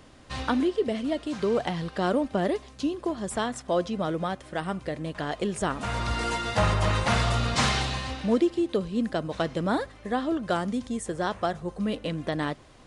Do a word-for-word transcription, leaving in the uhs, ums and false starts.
अमरीकी बहरिया के दो अहलकारों पर चीन को हसास फौजी मालूमात फराहम करने का इल्जाम। मोदी की तौहीन का मुकदमा, राहुल गांधी की सजा पर हुक्म इम्तनाअ।